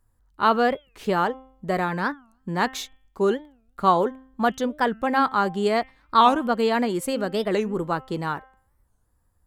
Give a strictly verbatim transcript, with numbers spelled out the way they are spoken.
அவர் க்யால், தரானா, நக்ஷ், குல், கௌல் மற்றும் கல்பனா ஆகிய ஆறு வகையான இசை வகைகளை உருவாக்கினார்.